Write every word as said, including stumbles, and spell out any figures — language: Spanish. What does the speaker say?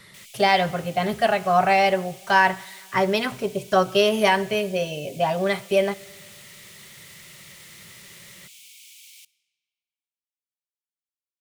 Claro, porque tenés que recorrer, buscar, al menos que te estoques de antes de, de algunas tiendas.